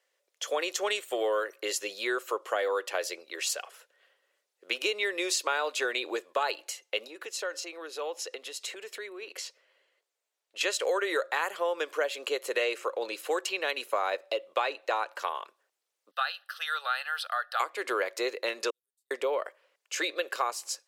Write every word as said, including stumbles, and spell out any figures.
twenty twenty-four is the year for prioritizing yourself. Begin your new smile journey with Byte, and you could start seeing results in just two to three weeks. Just order your at-home impression kit today for only fourteen ninety-five at byte dot com. Byte clear liners are doctor-directed and delivered to your door. Treatment costs